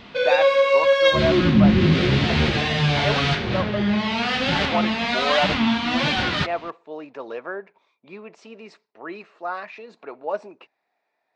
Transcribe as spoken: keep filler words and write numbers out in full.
fast books or whatever, but I always felt like I wanted more out of the game. It never fully delivered. You would see these brief flashes, but it wasn't